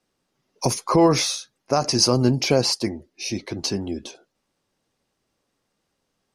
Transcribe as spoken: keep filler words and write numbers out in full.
"Of course, that is uninteresting," she continued.